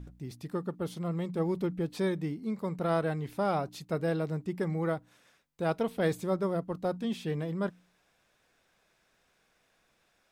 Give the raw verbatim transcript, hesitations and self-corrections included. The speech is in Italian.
artistico che personalmente ho avuto il piacere di incontrare anni fa a Cittadella d'Antiche Mura Teatro Festival, dove ha portato in scena il Mar-